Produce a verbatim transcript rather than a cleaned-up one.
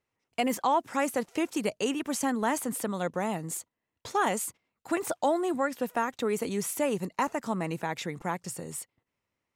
And is all priced at fifty to eighty percent less than similar brands. Plus, Quince only works with factories that use safe and ethical manufacturing practices.